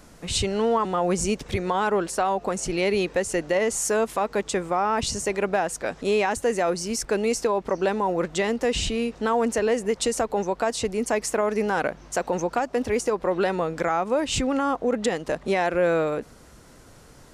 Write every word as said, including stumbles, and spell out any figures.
Și nu am auzit primarul sau consilierii P S D să facă ceva și să se grăbească. Ei astăzi au zis că nu este o problemă urgentă și n-au înțeles de ce s-a convocat ședința extraordinară. S-a convocat pentru că este o problemă gravă și una urgentă. Iar